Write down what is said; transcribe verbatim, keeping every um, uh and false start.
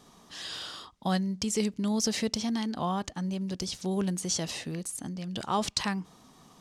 Und diese Hypnose führt dich an einen Ort, an dem du dich wohl und sicher fühlst, an dem du auftanken